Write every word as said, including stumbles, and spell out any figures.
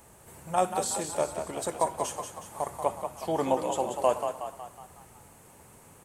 Näyttäisi siltä, että kyllä se kakkosharkka suurimmalta osalta taitaa.